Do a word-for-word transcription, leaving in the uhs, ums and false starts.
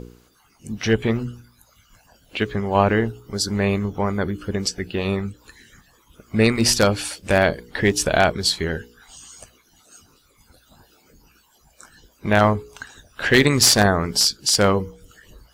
dripping. Dripping water was the main one that we put into the game. Mainly stuff that creates the atmosphere. Now, creating sounds. So,